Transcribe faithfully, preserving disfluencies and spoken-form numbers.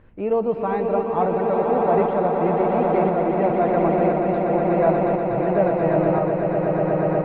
ఈరోజు సాయంత్రం ఆరు గంటలకు పరీక్షల తేదీని కేంద్ర విద్యాశాఖ మంత్రి రమేష్ పోఖ్రియాల్ విడుదల చేయాలన్నారు.